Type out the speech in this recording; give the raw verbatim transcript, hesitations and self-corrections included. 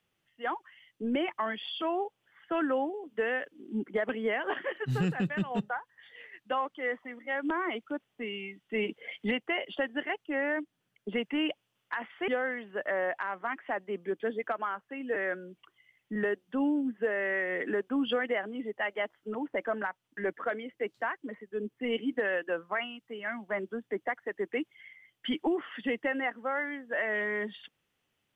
mais un show solo de Gabriel. ça, ça fait longtemps. Donc, euh, c'est vraiment, écoute, c'est, c'est, j'étais, je te dirais que j'étais assez curieuse euh, avant que ça débute. Là, j'ai commencé le, le douze, euh, le douze juin dernier, j'étais à Gatineau. C'était comme la, le premier spectacle, mais c'est une série de, de vingt et un ou vingt-deux spectacles cet été. Puis ouf, j'étais nerveuse. Euh,